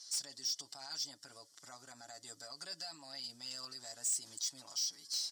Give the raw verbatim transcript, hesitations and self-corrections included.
središtu pažnje prvog programa Radio Beograda. Moje ime je Olivera Simić-Milošević.